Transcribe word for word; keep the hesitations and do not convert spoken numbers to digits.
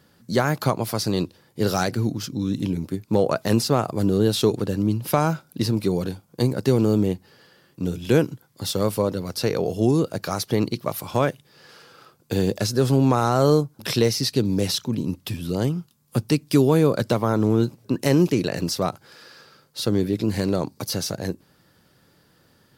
Jeg kommer fra sådan en, et rækkehus ude i Lyngby, hvor ansvar var noget, jeg så, hvordan min far ligesom gjorde det. Ikke? Og det var noget med noget løn, og sørge for, at der var tag over hovedet, at græsplænen ikke var for høj. Øh, altså, det var sådan nogle meget klassiske maskuline dyder, ikke? Og det gjorde jo, at der var noget, den anden del af ansvar, som jo virkelig handler om at tage sig af